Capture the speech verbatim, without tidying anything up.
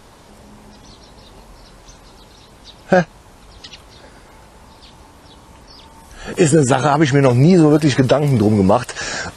Hä? Ist eine Sache, habe ich mir noch nie so wirklich Gedanken drum gemacht.